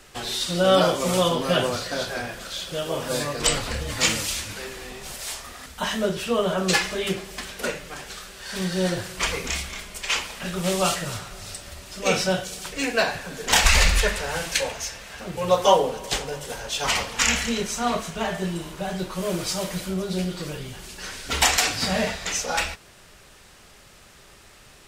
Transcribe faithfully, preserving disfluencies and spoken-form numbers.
السلام ورحمة الله وبركاته. يا مرحبا. أحمد شلون أحمد؟ طيب. زين. عقب الواكرة. تواسة؟ إيه لا الحمد لله. شفتها تواسة. ولا طولت صارت لها شهر. أخي صارت بعد ال... بعد الكورونا صارت الإنفلونزا طبيعية. صحيح؟ صحيح.